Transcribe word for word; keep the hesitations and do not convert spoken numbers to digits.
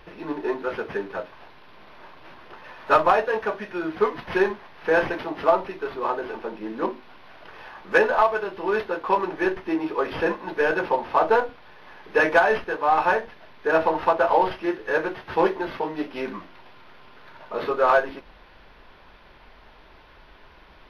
ihnen irgendwas erzählt hat. Dann weiter in Kapitel fünfzehn, Vers sechsundzwanzig, das Johannesevangelium. Wenn aber der Tröster kommen wird, den ich euch senden werde vom Vater, der Geist der Wahrheit, der vom Vater ausgeht, er wird Zeugnis von mir geben. Also der Heilige